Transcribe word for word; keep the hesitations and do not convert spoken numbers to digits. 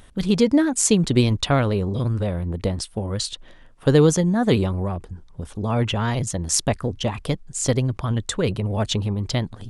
But he did not seem to be entirely alone there in the dense forest, for there was another young robin with large eyes and a speckled jacket sitting upon a twig and watching him intently.